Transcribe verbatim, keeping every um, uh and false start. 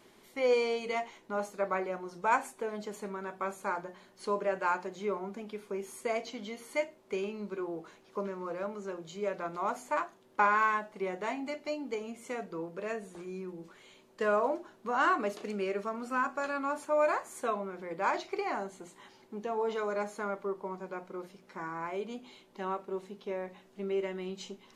feira, nós trabalhamos bastante a semana passada sobre a data de ontem, que foi sete de setembro, que comemoramos o dia da nossa pátria, da independência do Brasil. Então, ah, mas primeiro vamos lá para a nossa oração, não é verdade, crianças? Então, hoje a oração é por conta da prof Kaire. Então, a prof quer, primeiramente,